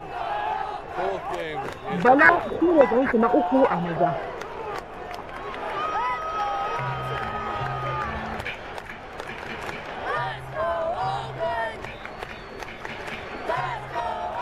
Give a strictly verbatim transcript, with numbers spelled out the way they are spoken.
Bala shi ne gansu na uku a maza.